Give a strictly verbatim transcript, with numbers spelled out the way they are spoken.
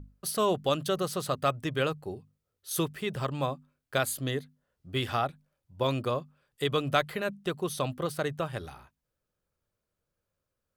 ଷୋଡ଼ଶ ଓ ପଞ୍ଚଦଶ ଶତାବ୍ଦୀ ବେଳକୁ ସୁଫୀ ଧର୍ମ କାଶ୍ମୀର, ବିହାର, ବଙ୍ଗ ଏବଂ ଦାକ୍ଷିଣାତ୍ୟକୁ ସମ୍ପ୍ରସାରିତ ହେଲା ।